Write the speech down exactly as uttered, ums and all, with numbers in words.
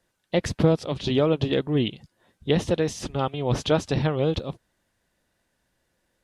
Experts of geology agree: yesterday's tsunami was just a herald of